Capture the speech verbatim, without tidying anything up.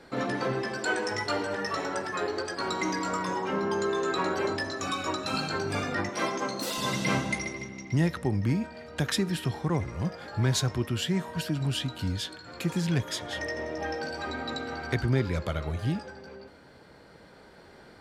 Μια εκπομπή ταξίδι στο χρόνο μέσα από τους ήχους της μουσικής και της λέξης. Επιμέλεια παραγωγή